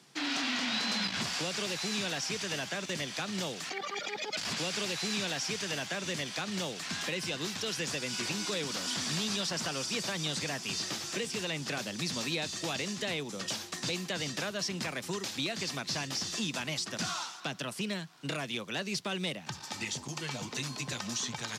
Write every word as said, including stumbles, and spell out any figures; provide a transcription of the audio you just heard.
cuatro de junio a las siete de la tarde en el Camp Nou. cuatro de junio a las siete de la tarde en el Camp Nou. Precio adultos desde veinticinco euros. Niños hasta los diez años gratis. Precio de la entrada el mismo día, cuarenta euros. Venta de entradas en Carrefour, Viajes Marsans y Banesto. Patrocina Radio Gladys Palmera. Descubre la auténtica música latina.